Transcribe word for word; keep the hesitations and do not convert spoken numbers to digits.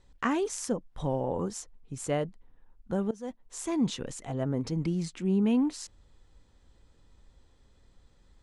"I suppose," he said, "there was a sensuous element in these dreamings."